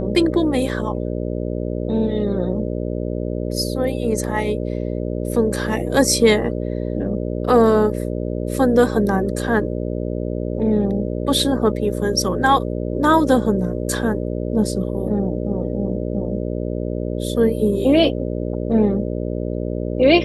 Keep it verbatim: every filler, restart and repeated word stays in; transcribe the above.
并不美好，嗯，所以才分开，而且，呃，分得很难看，嗯，不是和平分手，闹闹得很难看那时候，嗯嗯嗯嗯，所以因为，嗯，因为